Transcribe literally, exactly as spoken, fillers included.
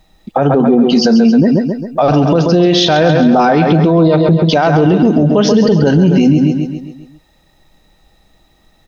अर्घ दो उनकी जमीन में, और ऊपर से शायद लाइट दो या फिर क्या दो, लेकिन ऊपर से तो गर्मी देनी नहीं।